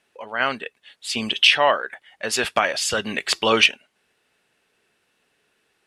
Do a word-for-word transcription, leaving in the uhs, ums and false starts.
around it seemed charred as if by a sudden explosion.